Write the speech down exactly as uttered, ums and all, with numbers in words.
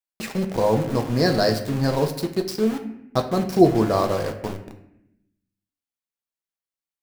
Hubraum noch mehr Leistung herauszukitzeln, hat man Turbolader erfunden.